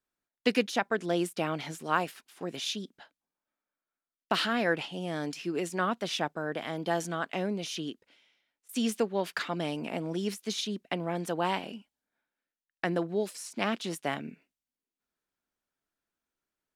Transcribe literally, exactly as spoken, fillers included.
The Good Shepherd lays down his life for the sheep. The hired hand, who is not the shepherd and does not own the sheep, sees the wolf coming and leaves the sheep and runs away, and the wolf snatches them